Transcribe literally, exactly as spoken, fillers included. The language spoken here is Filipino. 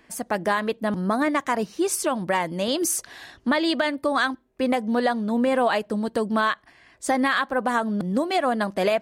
sa paggamit ng mga nakarehistrong brand names, maliban kung ang pinagmulang numero ay tumutugma sa naaprobahang numero ng telepono